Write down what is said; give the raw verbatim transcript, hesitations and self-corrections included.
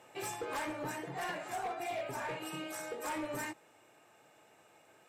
हनुमंत शोभे पायी हनुमंत